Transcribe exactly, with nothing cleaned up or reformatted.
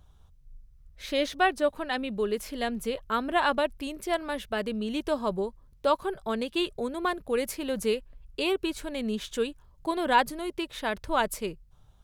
শেষবার যখন আমি বলেছিলাম যে আমরা আবার তিন চার মাস বাদে মিলিত হব, তখন অনেকেই অনুমান করেছিল যে এর পিছনে নিশ্চয়ই কোনও রাজনৈতিক স্বার্থ আছে।